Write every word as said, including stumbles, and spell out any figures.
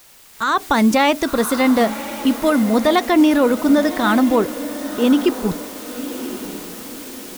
ആ പഞ്ചായത്ത് പ്രസിഡന്റ് ഇപ്പോൾ മുതലക്കണ്ണീർ ഒഴുക്കുന്നത് കാണുമ്പോൾ എനിക്ക്